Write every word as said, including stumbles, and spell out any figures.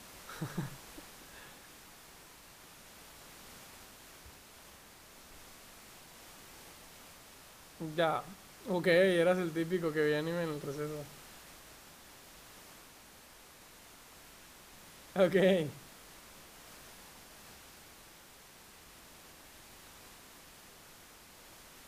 Ya, ok, eras el típico que veía anime en el receso. Ok.